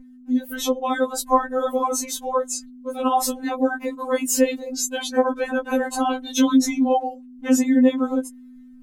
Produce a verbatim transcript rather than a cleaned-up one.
The official wireless partner of Odyssey Sports. With an awesome network and great savings, there's never been a better time to join T-Mobile. Visit your neighborhood